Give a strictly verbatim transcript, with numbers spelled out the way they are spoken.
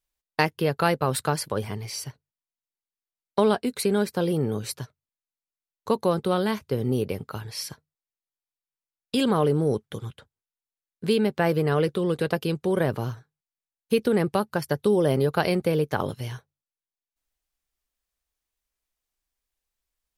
Äkkiä kaipaus kasvoi hänessä. Olla yksi noista linnuista. Kokoontua lähtöön niiden kanssa. Ilma oli muuttunut. Viime päivinä oli tullut jotakin purevaa. Hitunen pakkasta tuuleen, joka enteili talvea.